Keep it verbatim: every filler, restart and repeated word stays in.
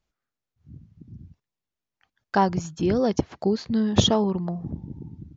как сделать вкусную шаурму